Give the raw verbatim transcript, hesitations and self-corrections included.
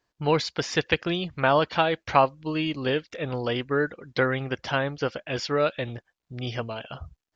More specifically, Malachi probably lived and labored during the times of Ezra and Nehemiah.